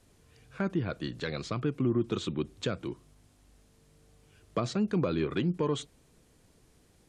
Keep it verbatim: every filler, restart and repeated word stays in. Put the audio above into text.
Hati-hati jangan sampai peluru tersebut jatuh. Pasang kembali ring poros